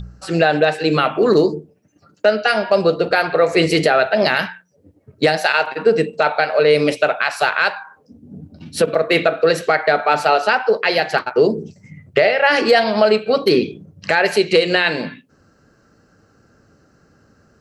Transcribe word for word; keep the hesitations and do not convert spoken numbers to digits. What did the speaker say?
sembilan belas lima puluh tentang pembentukan Provinsi Jawa Tengah yang saat itu ditetapkan oleh Mister Asaad seperti tertulis pada pasal satu ayat satu, daerah yang meliputi karesidenan